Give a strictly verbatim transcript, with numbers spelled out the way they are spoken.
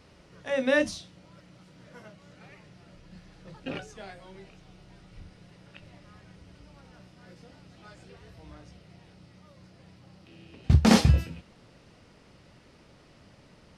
Hey, Mitch. Nice guy, homie.